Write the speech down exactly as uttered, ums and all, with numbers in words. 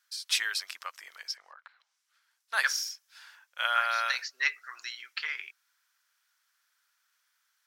So cheers and keep up the amazing work. Nice. Yep. Uh, nice. Thanks, Nick from the U K.